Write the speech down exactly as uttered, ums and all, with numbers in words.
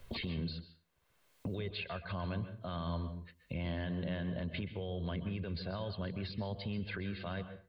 teams, which are common, um, and, and, and people might be themselves, might be a small team, three, five